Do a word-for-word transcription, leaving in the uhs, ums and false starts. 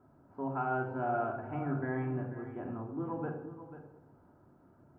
Still has uh, a hanger bearing that was getting a little bit